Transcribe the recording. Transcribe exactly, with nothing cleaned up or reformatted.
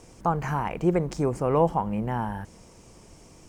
ตอนถ่ายที่เป็นคิวโซโล่ของนินา